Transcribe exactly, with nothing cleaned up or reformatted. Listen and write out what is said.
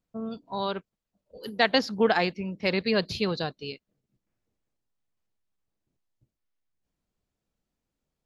और that is good, I think therapy अच्छी हो जाती है।